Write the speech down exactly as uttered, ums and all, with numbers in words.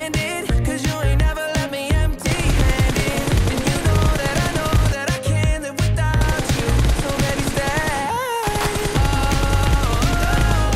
Cause you ain't never let me empty-handed. And you know that I know that I can't live without you. So baby stay.